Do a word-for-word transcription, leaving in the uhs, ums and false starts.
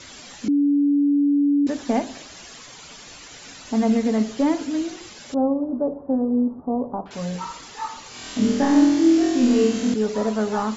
the tick, and then you're going to gently, slowly but surely pull upwards. And sometimes you need to do a bit of a rock